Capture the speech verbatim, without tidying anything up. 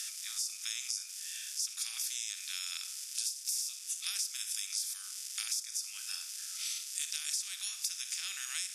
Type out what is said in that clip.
you know, some things and some coffee and uh, just some last minute things for baskets and whatnot. And uh, so I go up to the counter, right?